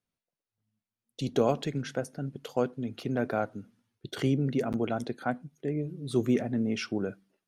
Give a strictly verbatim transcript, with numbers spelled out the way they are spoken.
Die dortigen Schwestern betreuten den Kindergarten, betrieben die ambulante Krankenpflege sowie eine Nähschule.